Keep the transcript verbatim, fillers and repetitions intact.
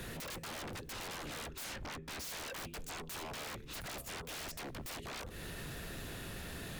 Forecasting.